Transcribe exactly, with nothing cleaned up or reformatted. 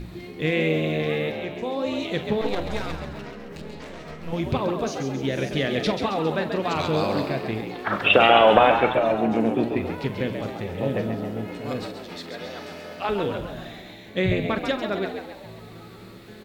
E, e, poi, e poi abbiamo noi Paolo Passioni di R T L. Ciao Paolo, ben trovato anche a te. Ciao Marco, ciao, buongiorno a tutti. Che bel batterio. Eh? Allora, eh, partiamo da questo.